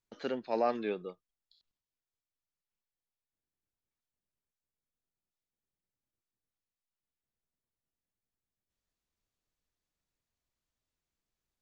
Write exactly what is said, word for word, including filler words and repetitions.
Yatırım falan diyordu.